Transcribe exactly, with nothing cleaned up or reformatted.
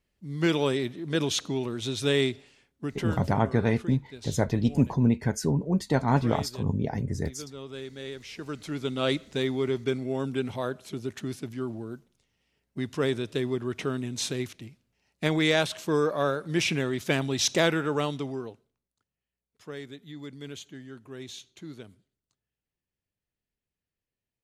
Im Radargeräten, der Satellitenkommunikation und der Radioastronomie eingesetzt. We pray that they would return in safety. And we ask for our missionary family scattered around the world. Pray that you would minister your grace to them.